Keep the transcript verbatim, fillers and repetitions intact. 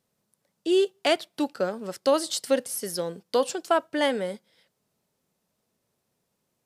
И ето тук, в този четвърти сезон, точно това племе,